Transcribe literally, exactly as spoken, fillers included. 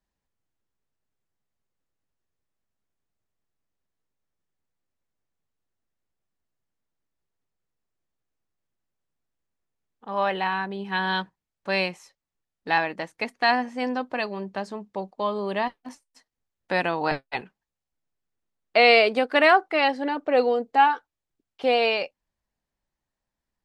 Hola, mija. Pues la verdad es que estás haciendo preguntas un poco duras, pero bueno. Eh, yo creo que es una pregunta que